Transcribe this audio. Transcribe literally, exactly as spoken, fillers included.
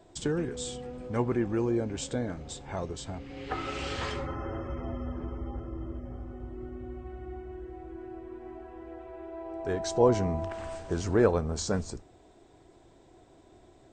Mysterious. Nobody really understands how this happened. The explosion is real in the sense that